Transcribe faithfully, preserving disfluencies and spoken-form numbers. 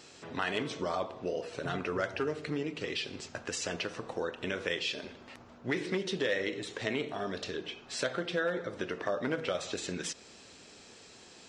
My name's Rob Wolf, and I'm Director of Communications at the Center for Court Innovation. With me today is Penny Armitage, Secretary of the Department of Justice in the